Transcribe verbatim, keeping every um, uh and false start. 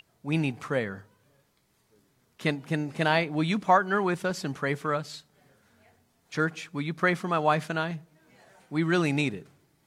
We need prayer. Can can can I, will you partner with us and pray for us? Church, will you pray for my wife and I? We really need it.